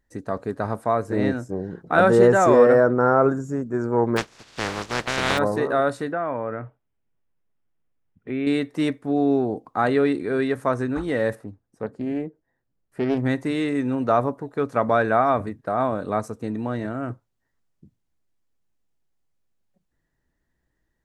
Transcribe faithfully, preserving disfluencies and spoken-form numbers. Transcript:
e tal que ele tava Sim, fazendo. sim. Aí A eu achei da D S E é hora. análise e desenvolvimento de sistemas, né? Que você tá Eu achei, eu falando. achei da hora. E tipo, aí eu, eu ia fazer no I F. Só que, felizmente, não dava porque eu trabalhava e tal. Lá só tinha de manhã.